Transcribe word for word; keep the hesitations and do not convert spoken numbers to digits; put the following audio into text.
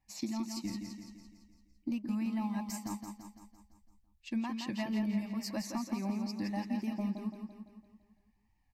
silencieux, les goélands absents. Je marche vers le numéro soixante et onze de la rue des Rondeaux.